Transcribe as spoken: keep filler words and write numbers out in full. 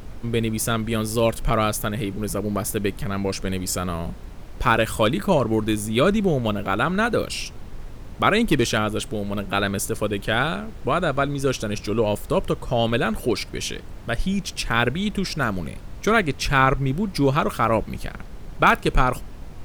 بنویسن بیان زارت پرا از تن حیوان زبون بسته بکنن باش بنویسن ها. پر خالی کاربرد زیادی به عنوان قلم نداشت. برای اینکه بشه ازش به عنوان قلم استفاده کرد باید اول میذاشتنش جلو آفتاب تا کاملا خشک بشه و هیچ چربی توش نمونه، چون اگه چرب می بود جوهر رو خراب میکرد. بعد که پر